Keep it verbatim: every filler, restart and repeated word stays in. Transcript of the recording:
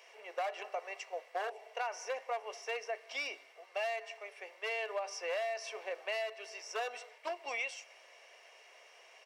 unidade juntamente com o povo, trazer para vocês aqui o médico, o enfermeiro, o A C S, o remédio, os exames, tudo isso